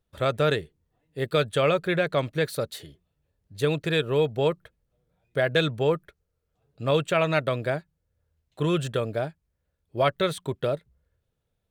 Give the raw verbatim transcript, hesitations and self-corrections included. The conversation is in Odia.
ହ୍ରଦରେ, ଏକ ଜଳକ୍ରୀଡା କମ୍ପ୍ଲେକ୍ସ ଅଛି, ଯେଉଁଥିରେ ରୋ ବୋଟ୍, ପ୍ୟାଡେଲ୍ ବୋଟ୍, ନୌଚାଳନା ଡଙ୍ଗା, କ୍ରୁଜ୍ ଡଙ୍ଗା, ୱାଟର୍ ସ୍କୁଟର୍